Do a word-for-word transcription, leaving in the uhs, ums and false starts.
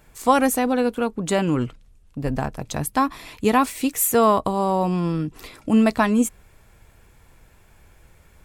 fără să aibă legătură cu genul de data aceasta. Era fix uh, um, un mecanism